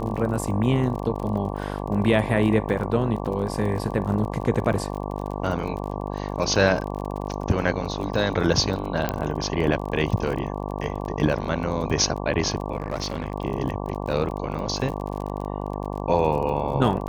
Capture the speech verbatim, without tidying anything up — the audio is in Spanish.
un renacimiento, como un viaje ahí de perdón y todo ese, ese tema, ¿no? ¿Qué, qué te parece? Ah, me gusta. O sea, tengo una consulta en relación a, a lo que sería la prehistoria. Este, ¿el hermano desaparece por razones que el espectador conoce? O... No,